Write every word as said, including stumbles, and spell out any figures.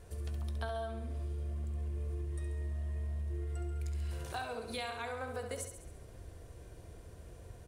Um, oh yeah, I remember this